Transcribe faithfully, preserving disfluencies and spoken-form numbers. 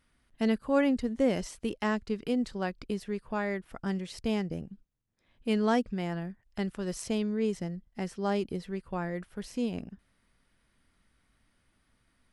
And according to this, the active intellect is required for understanding, in like manner, and for the same reason as light is required for seeing.